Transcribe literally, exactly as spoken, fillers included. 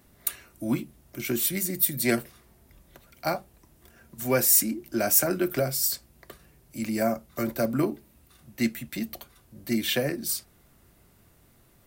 Oui, je suis étudiant. Ah, voici la salle de classe. Il y a un tableau, des pupitres, des chaises.